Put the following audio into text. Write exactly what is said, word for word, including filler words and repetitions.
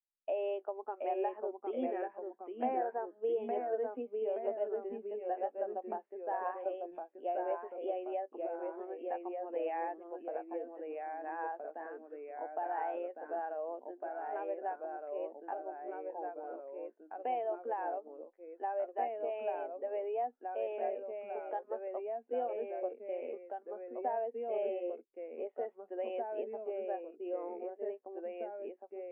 eh, cómo cambiar las rutinas, pero también es beneficioso que está gastando pasaje y hay veces y hay días que uno no está como de ánimo para hacer de gasta o para eso, para lo otro, para la verdad que es algo muy cómodo, pero claro, la verdad que deberías buscar más opciones porque sabes que ese estrés y esa frustración, ese estrés y esa